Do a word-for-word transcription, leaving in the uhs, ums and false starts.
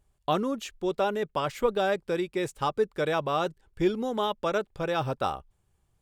અનુજ પોતાને પાર્શ્વગાયક તરીકે સ્થાપિત કર્યા બાદ ફિલ્મોમાં પરત ફર્યા હતા.